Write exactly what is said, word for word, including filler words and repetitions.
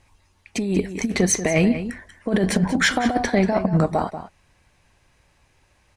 Die Thetis Bay wurde zum Hubschrauberträger umgebaut.